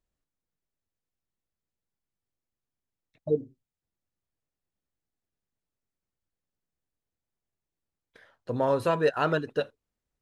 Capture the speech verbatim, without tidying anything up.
حلو. طب ما هو صاحبي عمل الت...